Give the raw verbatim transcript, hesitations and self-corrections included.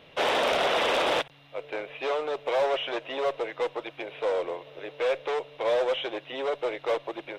Attenzione, prova selettiva per il corpo di Pinsolo. Ripeto, prova selettiva per il corpo di Pinsolo.